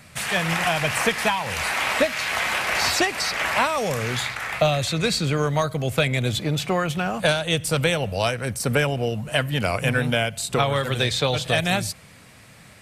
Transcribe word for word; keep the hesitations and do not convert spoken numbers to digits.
And uh, about six hours. Six, six hours. Uh, so this is a remarkable thing, and is in stores now. Uh, it's available. It's available. You know, mm-hmm. internet stores. However, everything. They sell but, stuff. And has